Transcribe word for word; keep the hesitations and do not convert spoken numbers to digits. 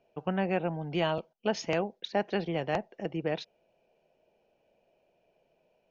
la Segona Guerra Mundial la seu s'ha traslladat a diverses zones.